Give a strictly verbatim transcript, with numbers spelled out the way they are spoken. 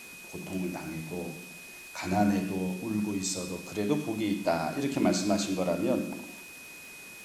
고통을 당해도 가난해도 울고 있어도 그래도 복이 있다 이렇게 말씀하신 거라면